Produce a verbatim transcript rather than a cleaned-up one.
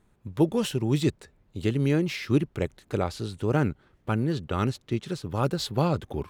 بہٕ گوس رُوزتھ ییٚلہ میٲنۍ شُرۍ پریکٹس کلاسس دوران پننس ڈانس ٹیچرس وادس واد کوٚر۔